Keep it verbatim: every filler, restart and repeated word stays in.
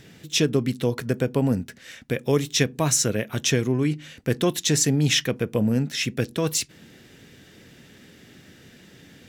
Ce dobitoc de pe pământ, pe orice pasăre a cerului, pe tot ce se mișcă pe pământ și pe toți